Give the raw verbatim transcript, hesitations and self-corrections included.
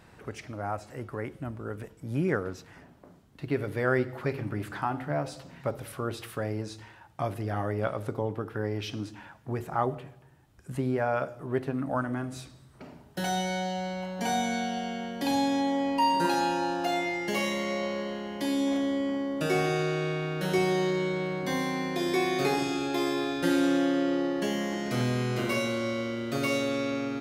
which can last a great number of years. To give a very quick and brief contrast, but the first phrase of the aria of the Goldberg Variations without the uh, written ornaments.